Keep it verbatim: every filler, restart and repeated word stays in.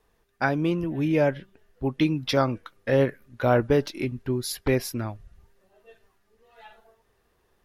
I mean we are putting junk, er, garbage into space now.